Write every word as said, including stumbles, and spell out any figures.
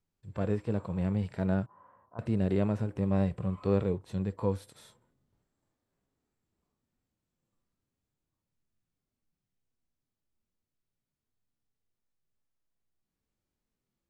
Me parece que la comida mexicana atinaría más al tema de pronto de reducción de costos.